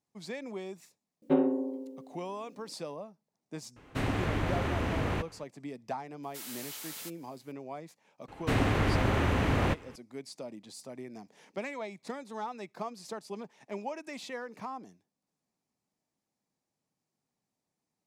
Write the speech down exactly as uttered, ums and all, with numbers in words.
moves in with Aquila and Priscilla. This, you know, you guys know what it looks like to be a dynamite ministry team, husband and wife. Aquila and Priscilla, right? It's a good study, just studying them. But anyway, he turns around, they comes, he starts living. And what did they share in common?